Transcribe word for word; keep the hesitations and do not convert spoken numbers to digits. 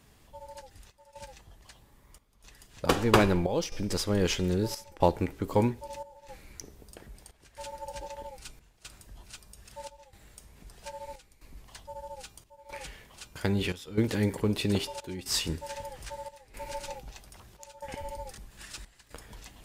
Da wir meine Maus spielen, das war ja schon in den letzten Part mitbekommen. Kann ich aus irgendeinem Grund hier nicht durchziehen.